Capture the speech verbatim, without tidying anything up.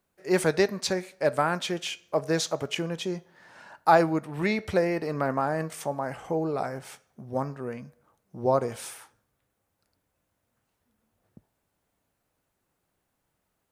If I didn't take advantage of this opportunity, I would replay it in my mind for my whole life, wondering, what if?